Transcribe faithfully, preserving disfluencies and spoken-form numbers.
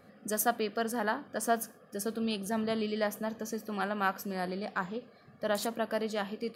जसा पेपर झाला तसाच जसं तुम्ही एक्झामला लिहिलेलं असणार तसेच तुम्हाला मार्क्स मिळालेले आहे. तर अशा प्रकारे जे आहे ते